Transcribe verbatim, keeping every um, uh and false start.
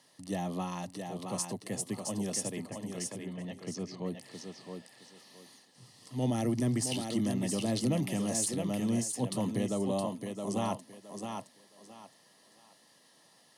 vált podcastok kezdték annyira szerény technikai körülmények között, hogy ma már úgy nem biztos, hogy kimenne egy adás, de nem kell messzire menni. Ott van például az át